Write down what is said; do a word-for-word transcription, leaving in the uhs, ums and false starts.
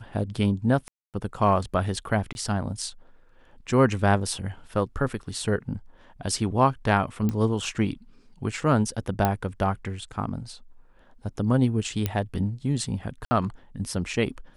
had gained nothing for the cause by his crafty silence. George Vavasor felt perfectly certain as he walked out from the little street which runs at the back of Doctors' Commons, that the money which he had been using had come, in some shape,